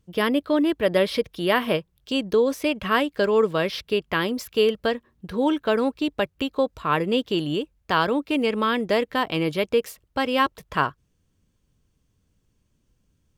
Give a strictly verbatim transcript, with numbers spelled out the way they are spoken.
वैज्ञानिकों ने प्रदर्शित किया है कि दो से ढाई करोड़ वर्ष के टाइम स्केल पर धूल कणों की पट्टी को फाड़ने के लिए तारों के निर्माण दर का एनर्जेटिक्स पर्याप्त था।